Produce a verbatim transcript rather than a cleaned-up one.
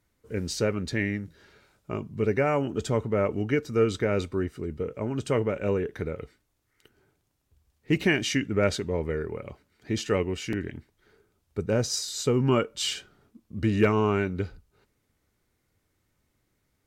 and seventeen. Um, but a guy I want to talk about, we'll get to those guys briefly, but I want to talk about Elliot Cadeau. He can't shoot the basketball very well. He struggles shooting. But that's so much beyond